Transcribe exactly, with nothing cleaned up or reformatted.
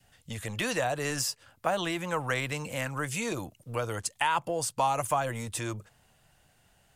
You can do that is by leaving a rating and review, whether it's Apple, Spotify, or YouTube.